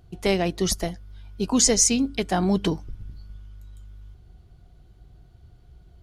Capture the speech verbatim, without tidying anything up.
maite gaituzte, ikusezin eta mutu.